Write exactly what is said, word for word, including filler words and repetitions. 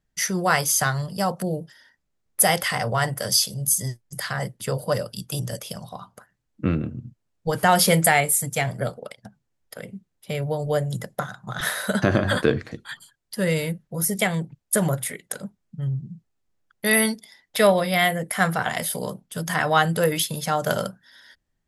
去外商，要不在台湾的薪资它就会有一定的天花板。嗯，我到现在是这样认为的。对，可以问问你的爸妈。对，可以。对，我是这样这么觉得。嗯，因为就我现在的看法来说，就台湾对于行销的